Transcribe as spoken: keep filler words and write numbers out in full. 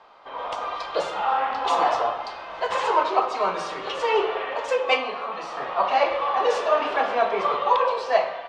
Listen, listen, Aswell. That's not so much luck to you on the street. Let's say, let's say Ben Yehuda Street, okay? And this is going to be friends with me on Facebook. What would you say?